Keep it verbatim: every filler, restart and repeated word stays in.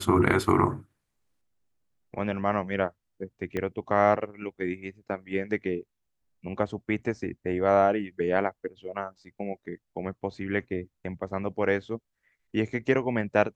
sobre eso, bro. Bueno, hermano, mira, este, quiero tocar lo que dijiste también de que nunca supiste si te iba a dar y veía a las personas así como que cómo es posible que estén pasando por eso. Y es que quiero comentarte